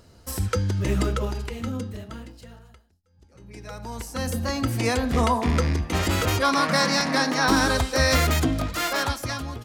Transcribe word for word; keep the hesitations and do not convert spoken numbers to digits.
Mejor porque no te marchas. Olvidamos este infierno. Yo no quería engañarte.